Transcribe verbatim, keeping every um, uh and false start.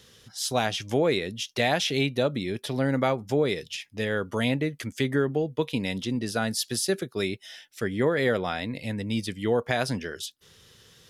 slash voyage dash AW to learn about Voyage, their branded, configurable booking engine designed specifically for your airline and the needs of your passengers.